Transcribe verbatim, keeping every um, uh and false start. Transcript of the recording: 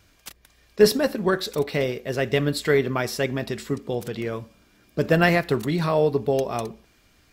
This method works okay as I demonstrated in my segmented fruit bowl video, but then I have to rehollow the bowl out.